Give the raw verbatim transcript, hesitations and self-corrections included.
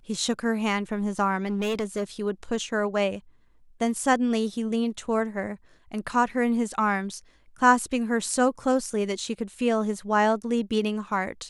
He shook her hand from his arm and made as if he would push her away. Then suddenly he leaned toward her and caught her in his arms, clasping her so closely that she could feel his wildly beating heart.